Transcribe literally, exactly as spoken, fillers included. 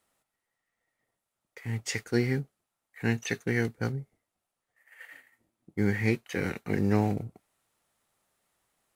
Can I tickle you? Can I tickle your belly? You hate that, I know.